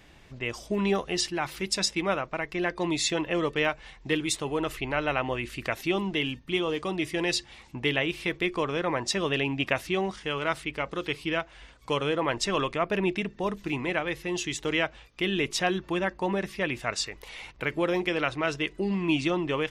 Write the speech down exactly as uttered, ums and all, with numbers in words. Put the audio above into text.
de junio es la fecha estimada para que la Comisión Europea dé el visto bueno final a la modificación del pliego de condiciones de la I G P Cordero Manchego, de la Indicación Geográfica Protegida Cordero Manchego, lo que va a permitir por primera vez en su historia que el lechal pueda comercializarse. Recuerden que de las más de un millón de ovejas